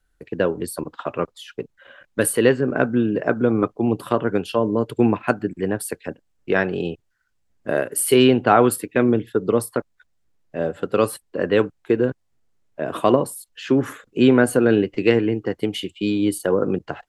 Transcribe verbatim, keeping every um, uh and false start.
كده ولسه ما اتخرجتش كده. بس لازم قبل قبل ما تكون متخرج ان شاء الله تكون محدد لنفسك هدف. يعني ايه؟ آه سي انت عاوز تكمل في دراستك، آه في دراسة آداب كده، آه خلاص شوف ايه مثلا الاتجاه اللي انت هتمشي فيه، سواء من تحت